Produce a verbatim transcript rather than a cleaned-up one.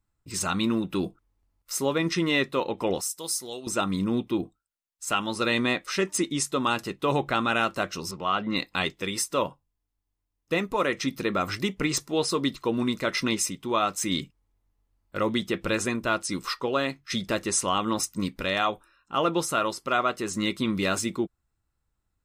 za minútu. V slovenčine je to okolo sto slov za minútu. Samozrejme, všetci isto máte toho kamaráta, čo zvládne aj tristo. Tempo reči treba vždy prispôsobiť komunikačnej situácii. Robíte prezentáciu v škole, čítate slávnostný prejav, alebo sa rozprávate s niekým v jazyku,